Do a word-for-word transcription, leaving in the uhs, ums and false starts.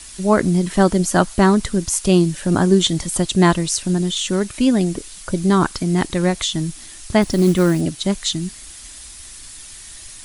Wharton had felt himself bound to abstain from allusion to such matters from an assured feeling that he could not, in that direction, plant an enduring objection.